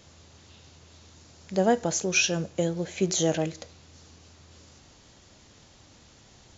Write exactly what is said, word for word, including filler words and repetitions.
давай послушаем эллу фицджеральд